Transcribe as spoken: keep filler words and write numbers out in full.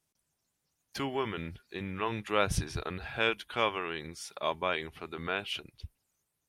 Two women in long dresses and head coverings are buying from the merchant.